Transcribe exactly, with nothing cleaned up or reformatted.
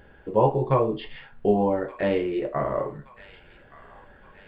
vocal coach or a um,